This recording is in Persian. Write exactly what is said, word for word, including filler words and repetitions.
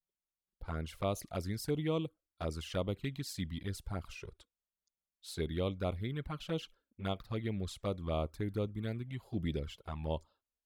پنج فصل از این سریال از شبکه سی بی اس پخش شد. سریال در حین پخشش نقدهای مثبت و تعداد بینندگی خوبی داشت، اما